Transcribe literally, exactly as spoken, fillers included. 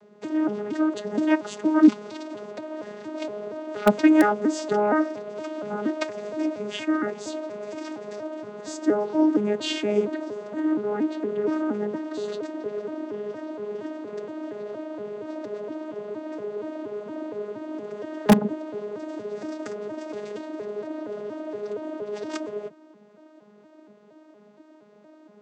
Then we go to the next one. Popping out the star on it, making sure it's still holding its shape. And I'm going to do it on the next.